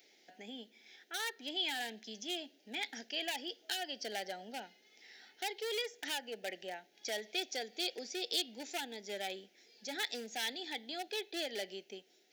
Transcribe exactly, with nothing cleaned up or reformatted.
नहीं, आप यहीं आराम कीजिए, मैं अकेला ही आगे चला जाऊंगा। हरक्यूलिस आगे बढ़ गया। चलते चलते उसे एक गुफा नजर आई जहां इंसानी हड्डियों के ढेर लगे थे।